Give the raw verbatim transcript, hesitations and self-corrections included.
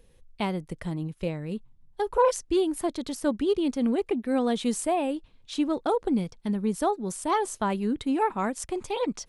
added the cunning fairy. "Of course, being such a disobedient and wicked girl as you say, she will open it, and the result will satisfy you to your heart's content."